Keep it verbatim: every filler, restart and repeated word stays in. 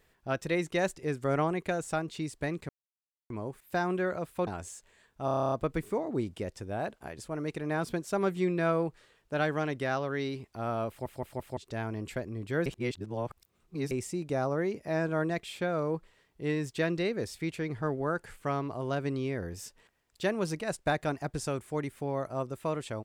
Uh, today's guest is Veronica Sanchez-Bencomo, founder of Fotonas. Uh, but before we get to that, I just want to make an announcement. Some of you know that I run a gallery uh, for, for, for, for down in Trenton, New Jersey. Is A C Gallery, and our next show is Jen Davis, featuring her work from eleven years. Jen was a guest back on episode forty-four of The Photo Show.